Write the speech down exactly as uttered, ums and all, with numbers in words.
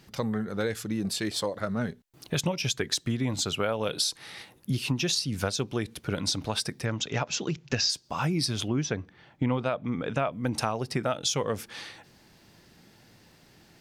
turn around to the referee and say, sort him out. It's not just experience as well, it's you can just see visibly, to put it in simplistic terms, he absolutely despises losing. You know, that that mentality, that sort of